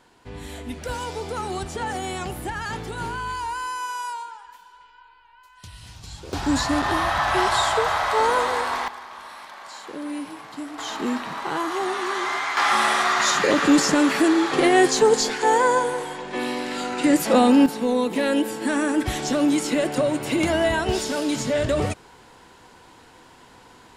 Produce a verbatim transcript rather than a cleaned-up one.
你够不够我这样洒脱？不想一别说话，就一点期盼，说不上恨别纠缠，别装作感叹，将一切都体谅，将一切都。